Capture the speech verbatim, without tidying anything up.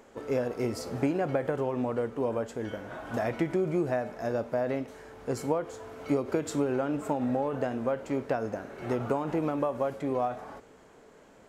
is being a better role model to our children. The attitude you have as a parent is what your kids will learn from more than what you tell them. They don't remember what you are